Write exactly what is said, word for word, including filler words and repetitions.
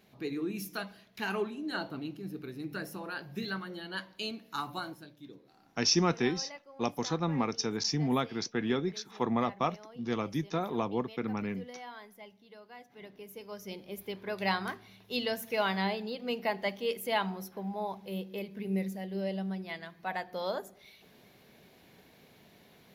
Periodista Carolina, tambitambién quien se presenta a esta hora de la mañana en Avanza el Quiroga. Així mateix, la posada en marxa de simulacres periòdics formarà part de la dita labor permanent. Espero que se gocen este programa y los que van a venir, me encanta que seamos como eh, el primer saludo de la mañana para todos.